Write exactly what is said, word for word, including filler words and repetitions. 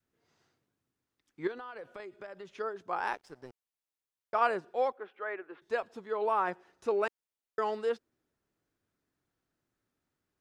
You're not at Faith Baptist Church by accident. God has orchestrated the steps of your life to land here on this.